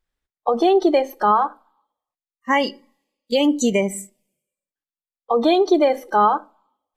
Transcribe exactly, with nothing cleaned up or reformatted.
お元気ですか？はい、元気です。お元気ですか？